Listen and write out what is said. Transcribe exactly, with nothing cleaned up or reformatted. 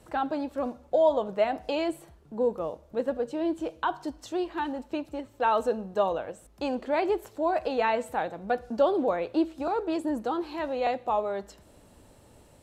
company from all of them is Google, with opportunity up to three hundred fifty thousand dollars in credits for A I startup. But don't worry, if your business don't have A I powered